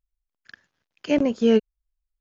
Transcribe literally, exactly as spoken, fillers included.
Kin ik hjir